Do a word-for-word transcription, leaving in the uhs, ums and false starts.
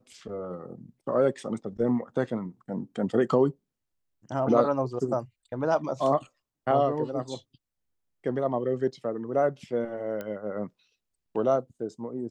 في في اياكس امستردام وقتها كان كان كان فريق قوي. اه بيلعب مره انا وزلاتان كان بيلعب مع اه اه كان بيلعب كان بيلعب مع ابراهيموفيتش فعلا، ولعب في ولعب في اسمه ايه